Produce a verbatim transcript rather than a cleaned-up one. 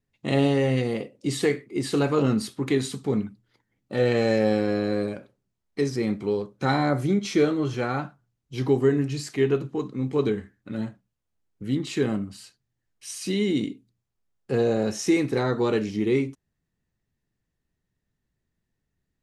É, isso, é, isso leva anos, porque suponho, é, exemplo, tá vinte anos já de governo de esquerda do po- no poder, né? Vinte anos. Se, eh, se entrar agora de direita,